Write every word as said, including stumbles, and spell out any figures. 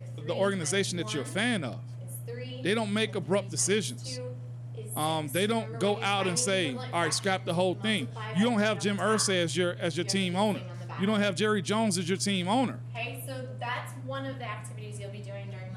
the organization that you're a fan of. They don't make abrupt decisions. Um, they don't go out and say, all right, scrap the whole thing. You don't have Jim Irsay as your as your team owner. You don't have Jerry Jones as your team owner. Okay, so that's one of the activities you'll be doing during